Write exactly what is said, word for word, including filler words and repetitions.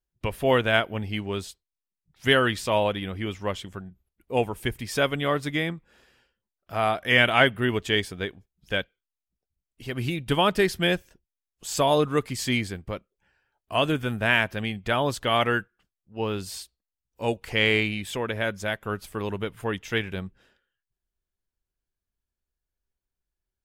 before that, when he was very solid, you know, he was rushing for over fifty-seven yards a game. Uh, and I agree with Jason that, that I mean, he Devontae Smith, solid rookie season. But other than that, I mean, Dallas Goedert was okay. He sort of had Zach Ertz for a little bit before he traded him.